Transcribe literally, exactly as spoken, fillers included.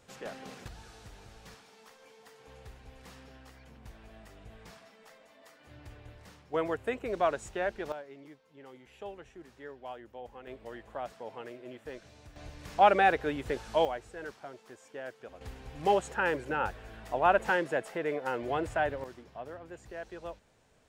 Definitely. When we're thinking about a scapula and you, you know, you shoulder shoot a deer while you're bow hunting or you're crossbow hunting and you think, automatically you think, oh, I center punched his scapula. Most times not. A lot of times that's hitting on one side or the other of the scapula